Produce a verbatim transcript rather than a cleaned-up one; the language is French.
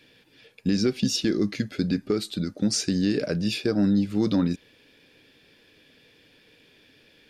Les officiers occupent des postes de conseillers à différents niveaux dans les